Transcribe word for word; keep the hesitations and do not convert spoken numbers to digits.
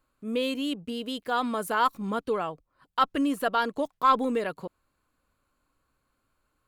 میری بیوی کا مذاق مت اڑاؤ! اپنی زبان کو قابو میں رکھو!